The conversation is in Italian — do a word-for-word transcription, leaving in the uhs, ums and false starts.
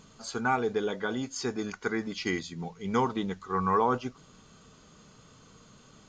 Nazionale della Galizia ed il tredicesimo, in ordine cronologico,